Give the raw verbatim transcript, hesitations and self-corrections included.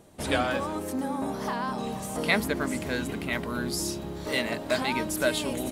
Guys, camp's different because the campers in it that make it special.